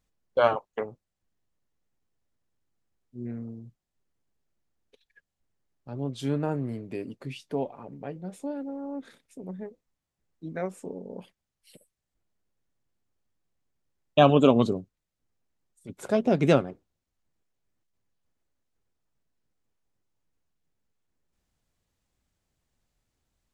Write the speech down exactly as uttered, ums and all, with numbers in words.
Ya, oke.うん。あの十何人で行く人、あんまいなそうやな。その辺。いなそう。いや、もちろん、もちろん。使いたいわけではない。